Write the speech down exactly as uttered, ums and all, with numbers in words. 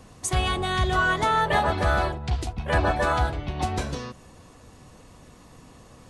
سينال على رمضان رمضان